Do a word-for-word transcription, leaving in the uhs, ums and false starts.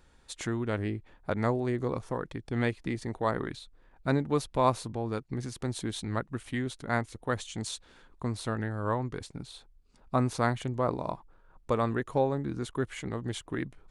It's true that he had no legal authority to make these inquiries, and it was possible that Missus Bensusan might refuse to answer questions concerning her own business, unsanctioned by law, but on recalling the description of Miss Greeb